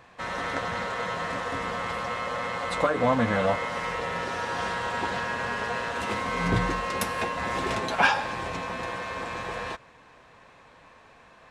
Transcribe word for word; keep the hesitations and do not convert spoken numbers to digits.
It's quite warm in here though.